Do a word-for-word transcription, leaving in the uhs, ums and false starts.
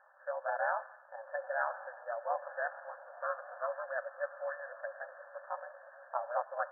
fill that out and take it out to the uh, welcome desk once the service is over. We have a gift for you to say thank you for coming. Uh, we also like